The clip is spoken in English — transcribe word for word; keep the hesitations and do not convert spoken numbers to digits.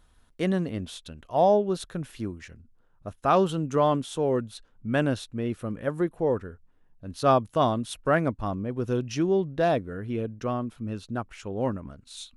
In an instant all was confusion. A thousand drawn swords menaced me from every quarter, and Sabthon sprang upon me with a jewelled dagger he had drawn from his nuptial ornaments.